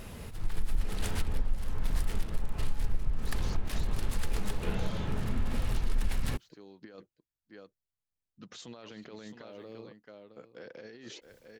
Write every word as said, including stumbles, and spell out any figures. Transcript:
estilo de, de, de personagem que ele encara, que ele encara é, é isto. É, é